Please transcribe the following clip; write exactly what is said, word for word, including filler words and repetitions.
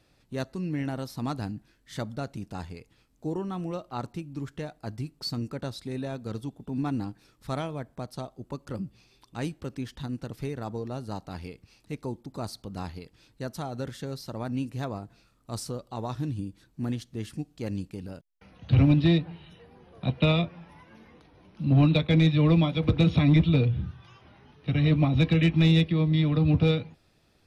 यातून मिळणारं समाधान शब्दातीत आहे. कोरोनामुळं आर्थिकदृष्ट्या अधिक संकट असलेल्या गरजू कुटुंबांना फराळ वाटपाचा उपक्रम आई प्रतिष्ठानतर्फे राबवला जात आहे. हे कौतुकास्पद आहे. याचा आदर्श सर्वांनी घ्यावा असं आवाहनही मनीष देशमुख यांनी केलं. खरं म्हणजे आता मोहन काकांनी जेवढं माझ्याबद्दल सांगितलं, खरं हे माझं क्रेडिट नाहीये किंवा मी एवढं मोठं